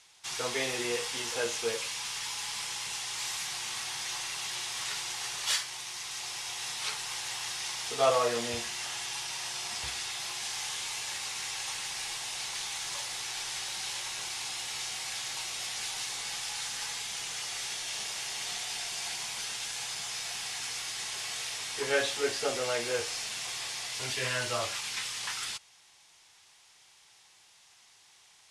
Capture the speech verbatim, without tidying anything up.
Don't be an idiot, use head slick. That's about all you'll need. Your head should look something like this. Rinse your hands off.